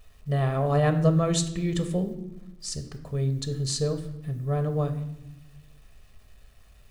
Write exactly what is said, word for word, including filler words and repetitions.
"Now I am the most beautiful," said the Queen to herself, and ran away.